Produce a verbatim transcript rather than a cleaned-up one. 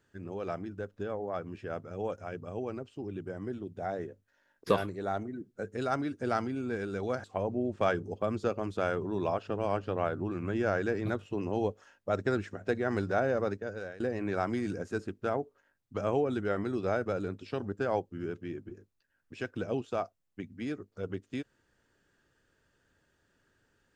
ان هو العميل ده بتاعه مش هيبقى هو هيبقى هو نفسه اللي بيعمل له الدعايه. صح. يعني العميل العميل العميل اللي واحد اصحابه فهيبقوا خمسه خمسه هيقولوا ل عشرة عشرة هيقولوا ل مية، هيلاقي نفسه ان هو بعد كده مش محتاج يعمل دعايه. بعد كده هيلاقي ان العميل الاساسي بتاعه بقى هو اللي بيعمل له دعايه، بقى الانتشار بتاعه بي بي بي بشكل اوسع بكبير بكتير.